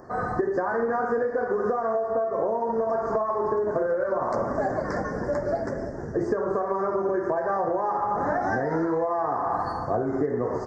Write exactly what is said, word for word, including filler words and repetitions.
कि चार मीनार से लेकर गुलजार हाउस तक ओम नमः शिवाय बोलते खड़े रहे वहां। इससे मुसलमानों को कोई फायदा हुआ नहीं हुआ, बल्कि नुकसान।